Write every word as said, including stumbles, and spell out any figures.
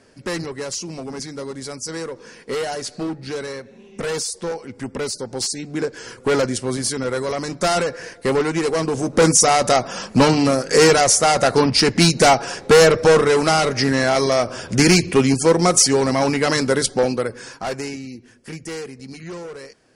L'impegno che assumo come sindaco di San Severo è a espungere presto, il più presto possibile, quella disposizione regolamentare che, voglio dire, quando fu pensata non era stata concepita per porre un argine al diritto di informazione, ma unicamente rispondere a dei criteri di migliore